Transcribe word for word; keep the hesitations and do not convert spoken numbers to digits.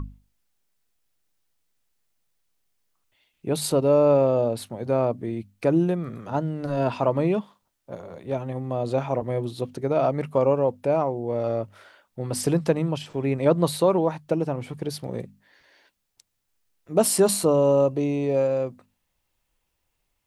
يسا ده اسمه ايه ده؟ بيتكلم عن حرامية. آه، يعني هما زي حرامية بالظبط كده، أمير كرارة وبتاع و- وممثلين تانيين مشهورين، إياد نصار وواحد تالت أنا مش فاكر اسمه ايه. بس يسا بي